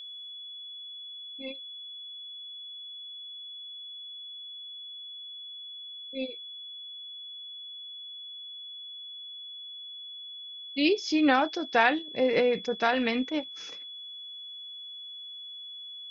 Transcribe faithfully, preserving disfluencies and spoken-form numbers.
Sí, sí, sí, sí, no, total, eh, eh, totalmente.